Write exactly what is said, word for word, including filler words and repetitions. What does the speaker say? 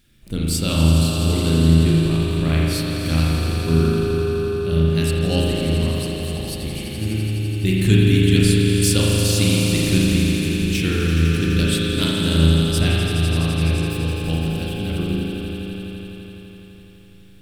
themselves more than they do about Christ, God, the Word, um, has all the earmarks of a false teacher. Mm-hmm. They could be just self-deceived, they could be sure, they could just not know exactly. There's a lot of guys that feel the pulpit has never been